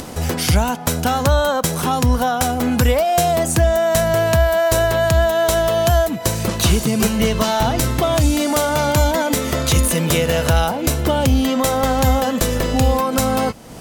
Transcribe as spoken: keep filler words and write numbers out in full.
Жатталып қалған біреусім, кетемін деп айтпаймын, кетсем кері қайтпаймын.